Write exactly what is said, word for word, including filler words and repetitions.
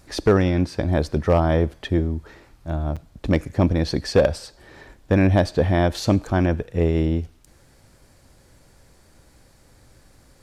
experience and has the drive to, uh, to make the company a success, then it has to have some kind of a